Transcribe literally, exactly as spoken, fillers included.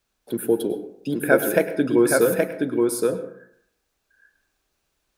Im Foto die perfekte Größe, perfekte Größe